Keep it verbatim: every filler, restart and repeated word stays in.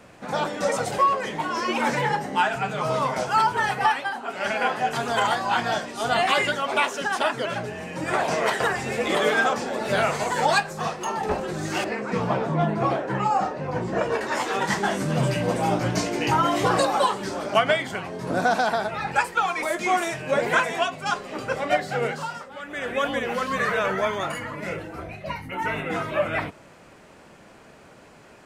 This is fine! I, I don't know what you got. Oh my god! I know, I know, I know. I took a massive chunk of it. Are you doing enough? Yeah. What? What the fuck? I'm Asian. That's not an excuse. Wait for it. Wait, that's fucked up. I'm used to this. One minute, one minute, one minute. No, one one.